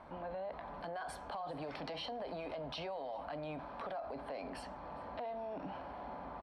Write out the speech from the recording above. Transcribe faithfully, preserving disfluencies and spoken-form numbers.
with it. And that's part of your tradition, that you endure and you put up with things? Um,